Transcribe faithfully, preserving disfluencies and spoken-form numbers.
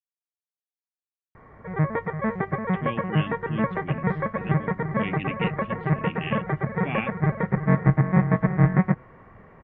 twelve round points winners. You're going to get constantly now. But